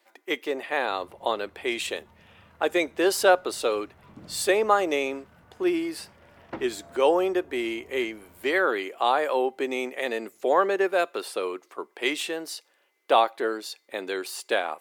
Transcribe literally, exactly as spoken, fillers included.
it can have on a patient. I think this episode, Say My Name, Please, is going to be a very eye-opening and informative episode for patients, doctors, and their staff.